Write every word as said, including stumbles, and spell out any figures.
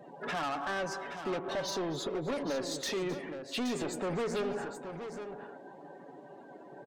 power as the apostles witness to Jesus, the risen